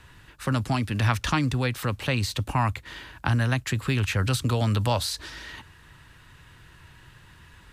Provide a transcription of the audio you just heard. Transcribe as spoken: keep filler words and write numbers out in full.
for an appointment, to have time to wait for a place to park an electric wheelchair, doesn't go on the bus.